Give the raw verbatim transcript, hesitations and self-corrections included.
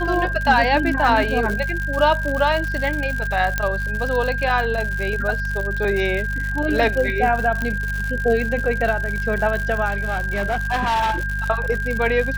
हमने बताया भी था ये, लेकिन पूरा पूरा इंसिडेंट नहीं बताया था उसने, बस बोले कि यार लग गई, बस सोचो ये लग गई। क्या पता अपनी तो इतने कोई करा था कि छोटा बच्चा मार के भाग गया था। हाँ इतनी बड़ी